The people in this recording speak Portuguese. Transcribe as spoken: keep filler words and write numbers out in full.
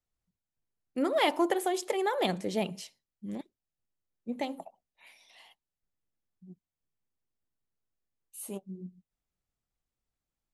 Não é contração de treinamento, gente. Não, não tem como. Sim.